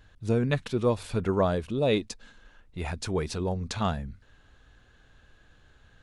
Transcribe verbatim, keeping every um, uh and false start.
Though Nekhludoff had arrived late, he had to wait a long time.